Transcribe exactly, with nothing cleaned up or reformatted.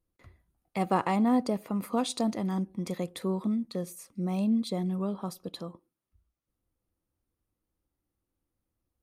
Er war einer der vom Vorstand ernannten Direktoren des Maine General Hospital.